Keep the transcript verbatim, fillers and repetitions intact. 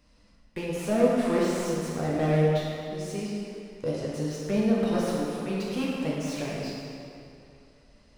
Been so twisted since my marriage, you see, that it has been impossible for me to keep things straight.